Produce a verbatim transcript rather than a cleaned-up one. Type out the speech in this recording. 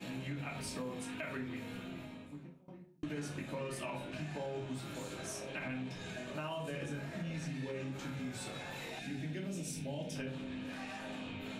new episodes every week. We can only do this because of people who support us, and now there is an easy way to do so. You can give us a small tip